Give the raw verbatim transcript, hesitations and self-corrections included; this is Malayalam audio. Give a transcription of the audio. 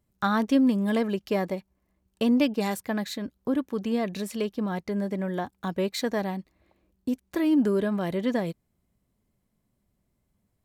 ആദ്യം നിങ്ങളെ വിളിക്കാതെ എൻറെ ഗ്യാസ് കണക്ഷൻ ഒരു പുതിയ അഡ്രസ്സിലേക്ക് മാറ്റുന്നതിനുള്ള അപേക്ഷ തരാൻ ഇത്രയും ദൂരം വരരുതാ